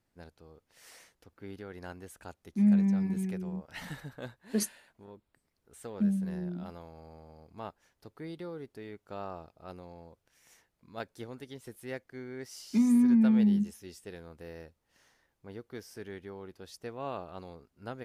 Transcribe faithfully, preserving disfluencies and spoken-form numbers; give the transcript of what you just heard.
なると、得意料理なんですかってうー聞かれちゃうんですけん。ど、そし、僕、そううーですね、あん。のーまあ、得意料理というか、あのーまあ、基本的に節約うーしするためにん。自炊してるので、まあ、よくする料理としては、あの、鍋